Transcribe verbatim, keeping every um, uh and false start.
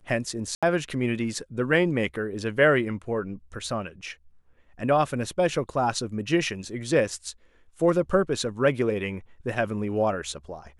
Hence, in savage communities, the Rainmaker is a very important personage, and often a special class of magicians exists for the purpose of regulating the heavenly water supply.